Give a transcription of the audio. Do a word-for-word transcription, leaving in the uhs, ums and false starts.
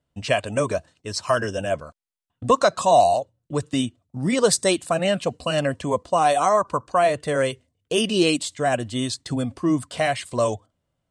in Chattanooga is harder than ever. Book a call with the Real Estate Financial Planner to apply our proprietary eighty-eight strategies to improve cash flow